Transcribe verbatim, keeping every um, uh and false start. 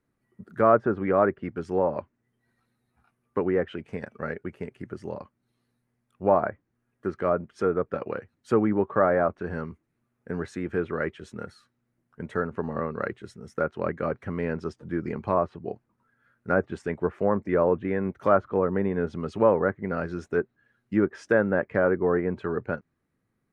God says we ought to keep his law, but we actually can't, right? We can't keep his law. Why? Because God set it up that way. So we will cry out to him and receive his righteousness and turn from our own righteousness. That's why God commands us to do the impossible. And I just think Reformed theology and classical Arminianism as well recognizes that you extend that category into repentance.